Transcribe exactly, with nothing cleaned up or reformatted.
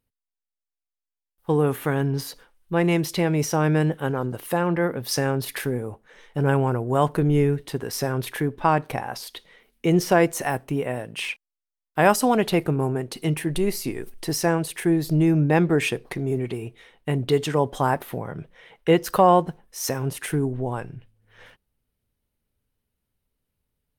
Hello, friends. My name's Tammy Simon, and I'm the founder of Sounds True, and I want to welcome you to the Sounds True podcast, Insights at the Edge. I also want to take a moment to introduce you to Sounds True's new membership community and digital platform. It's called Sounds True One.